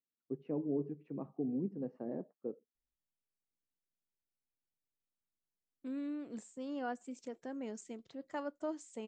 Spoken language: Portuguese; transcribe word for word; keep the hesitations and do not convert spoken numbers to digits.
Ou tinha algum outro que te marcou muito nessa época? Hum, sim, eu assistia também. Eu sempre ficava torcendo